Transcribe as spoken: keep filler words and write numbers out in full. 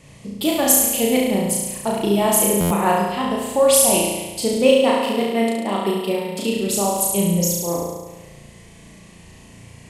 Give us the commitment of Iyas ibn Mu'adh, who had the foresight to make that commitment without being guaranteed results in this world.